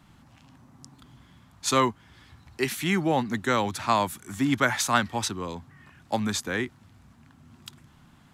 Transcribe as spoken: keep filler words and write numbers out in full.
So if you want the girl to have the best time possible on this date,